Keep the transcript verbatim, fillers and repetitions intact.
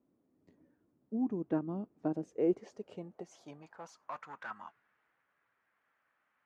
Udo Dammer war das älteste Kind des Chemikers Otto Dammer.